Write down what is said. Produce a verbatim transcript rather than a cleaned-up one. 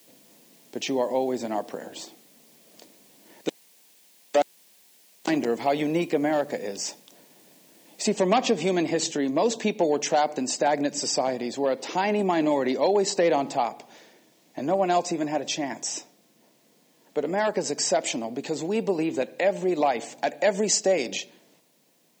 but you are always in our prayers. The reminder of how unique America is. See, for much of human history, most people were trapped in stagnant societies where a tiny minority always stayed on top and no one else even had a chance. But America is exceptional because we believe that every life, at every stage,